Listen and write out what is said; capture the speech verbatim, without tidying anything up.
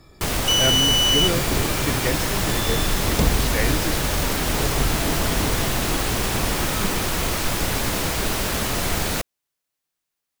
Ähm, junge Intelligenzen, Intelligenzen stellen sich